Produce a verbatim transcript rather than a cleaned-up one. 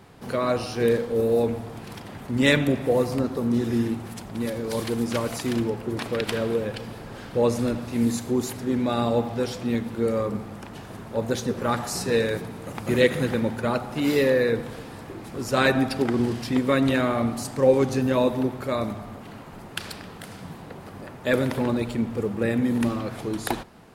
kaže o njemu poznatom ili organizaciji u okviru koje deluje poznatim iskustvima ovdašnjeg, ovdašnje prakse direktne demokratije, zajedničkog odlučivanja, sprovođenja odluka, eventualno nekim problemima koji se